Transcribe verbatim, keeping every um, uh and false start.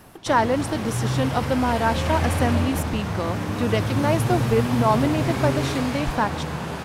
challenged the decision of the Maharashtra Assembly Speaker to recognize the will nominated by the Shinde faction.